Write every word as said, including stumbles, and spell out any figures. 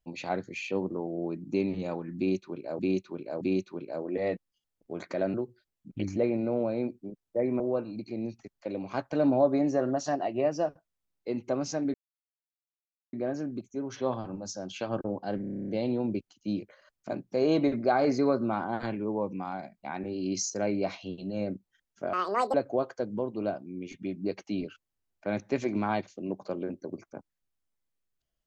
ومش عارف الشغل والدنيا والبيت والبيت والبيت والاولاد والكلام ده، مم. بتلاقي ان هو ايه، دايما هو ليك ان انت تتكلم. وحتى لما هو بينزل مثلا اجازه، انت مثلا بيبقى نازل بكتير وشهر، مثلا شهر و40 يوم بالكتير، فانت ايه بيبقى عايز يقعد مع اهله، يقعد مع يعني يستريح ينام. فلك وقتك برضو لا مش بيبقى كتير. فنتفق معاك في النقطة اللي انت قلتها.